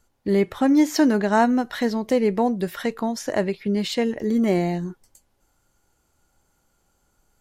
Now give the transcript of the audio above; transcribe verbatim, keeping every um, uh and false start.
Les premiers sonogrammes présentaient les bandes de fréquences avec une échelle linéaire.